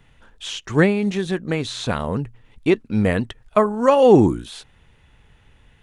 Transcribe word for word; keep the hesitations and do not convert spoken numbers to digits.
Strange as it may sound, it meant a rose.